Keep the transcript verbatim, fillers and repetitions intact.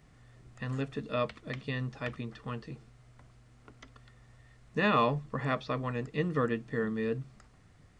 and lift it up, again typing twenty. Now, perhaps I want an inverted pyramid,